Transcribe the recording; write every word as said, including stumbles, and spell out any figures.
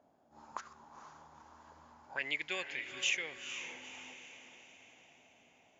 Анекдоты еще.